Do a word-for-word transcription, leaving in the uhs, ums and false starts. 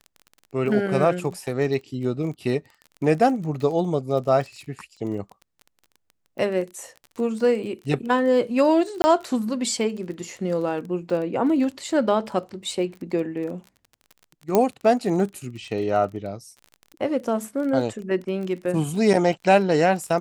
Böyle o kadar çok Hmm. severek yiyordum ki neden burada olmadığına dair hiçbir fikrim yok. Evet. Burada y- Ya yani yoğurdu daha tuzlu bir şey gibi düşünüyorlar burada. Ama yurt dışında daha tatlı bir şey gibi görülüyor. yoğurt bence nötr bir şey ya biraz. Evet aslında Hani nötr dediğin gibi. tuzlu yemeklerle yersem